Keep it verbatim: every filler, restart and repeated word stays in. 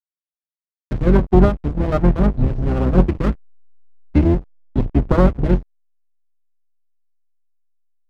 La lectura es una barrera y es una gramática, y el escritor es